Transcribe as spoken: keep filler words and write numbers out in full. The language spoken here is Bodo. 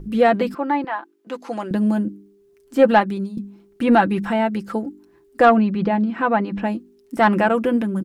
बियादैखौ नायना दुखु मोनदोंमोन जेब्ला बिनि बिमा बिफाया बिखौ गावनि बिदानि हाबानिफ्राय जानगाराव दोनदोंमोन।